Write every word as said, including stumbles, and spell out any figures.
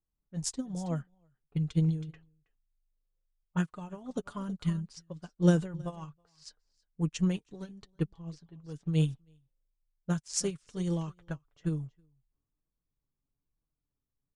and still more, continued. I've got all the contents of that leather box which Maitland deposited with me. That's safely locked up too.